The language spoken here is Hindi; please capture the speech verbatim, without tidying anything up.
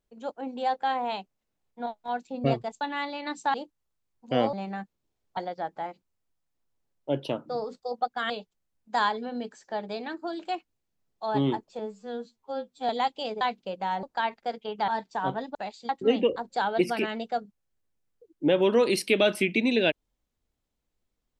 जो इंडिया का है, नॉर्थ इंडिया हाँ का बना लेना सारे, वो हाँ। लेना डाला जाता है। अच्छा। तो उसको पका के दाल में मिक्स कर देना घोल के, और हम्म। अच्छे से उसको चला के काट के डाल काट करके डाल, और हाँ। चावल स्पेशल नहीं में तो अब चावल इसके बनाने का। मैं बोल रहा हूँ इसके बाद सीटी नहीं लगानी?